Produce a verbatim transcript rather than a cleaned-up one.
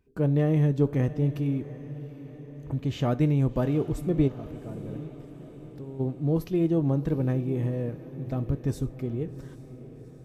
कन्याएं हैं जो कहती हैं कि उनकी शादी नहीं हो पा रही है, उसमें भी एक काफ़ी कारगर है। तो मोस्टली ये जो मंत्र बनाई गई है दाम्पत्य सुख के लिए,